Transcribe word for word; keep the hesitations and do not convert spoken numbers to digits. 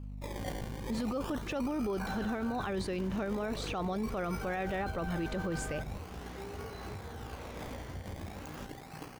যোগসূত্ৰবোৰ বৌদ্ধ ধৰ্ম আৰু জৈন ধৰ্মৰ শ্ৰমণ পৰম্পৰাৰ দ্বাৰা প্ৰভাৱিত হৈছে।